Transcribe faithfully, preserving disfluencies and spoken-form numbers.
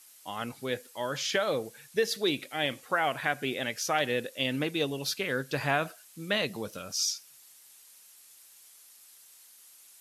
on with our show. This week, I am proud, happy, and excited, and maybe a little scared to have Meg with us.